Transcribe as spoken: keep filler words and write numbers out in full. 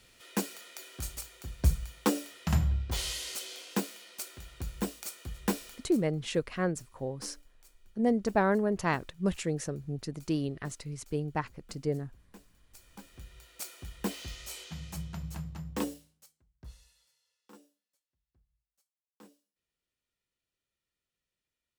The two men shook hands, of course, and then De Baron went out, muttering something to the Dean as to his being back to dinner.